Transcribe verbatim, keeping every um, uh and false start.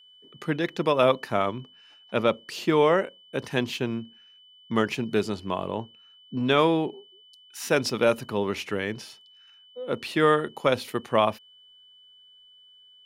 predictable outcome of a pure attention merchant business model, no sense of ethical restraints, a pure quest for profit.